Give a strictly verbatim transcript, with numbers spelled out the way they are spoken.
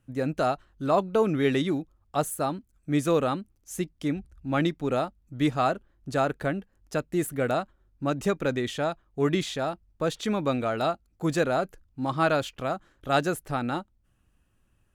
ದ್ಯಂತ lockdown ವೇಳೆಯೂ ಅಸ್ಸಾಂ, ಮಿಜೋರಾಂ, ಸಿಕ್ಕಿಂ, ಮಣಿಪುರ, ಬಿಹಾರ್, ಜಾರ್ಖಂಡ್, ಛತ್ತೀಸ್ಗಢ, ಮಧ್ಯಪ್ರದೇಶ, ಒಡಿಶಾ, ಪಶ್ಚಿಮ ಬಂಗಾಳ, ಗುಜರಾತ್, ಮಹಾರಾಷ್ಟ್ರ, ರಾಜಸ್ಥಾನ,